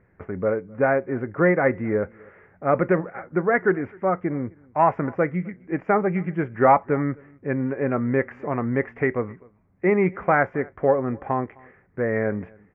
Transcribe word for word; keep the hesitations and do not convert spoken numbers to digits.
but that is a great idea. Uh, but the the record is fucking awesome. It's like you could, it sounds like you could just drop them in in a mix on a mixtape of any classic Portland punk band,